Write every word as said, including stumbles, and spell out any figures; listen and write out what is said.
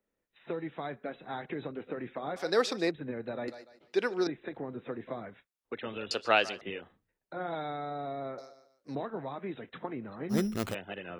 thirty-five best actors under thirty-five, and there were some names in there that I didn't really think were under thirty-five. Which ones are surprising to you? Uh, Margot Robbie is like twenty-nine. Okay, I didn't know